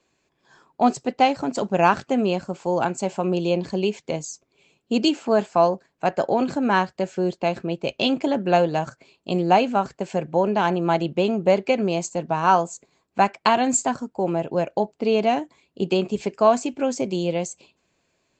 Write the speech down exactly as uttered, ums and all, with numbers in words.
Ons betuig ons opregte meegevoel aan sy familie en geliefdes. Hierdie voorval, wat 'n ongemerkte voertuig met 'n enkele blou lig en leiwagte verbonde aan die Madibeng burgemeester behels, wek ernstige kommer oor optrede, identifikasieprosedures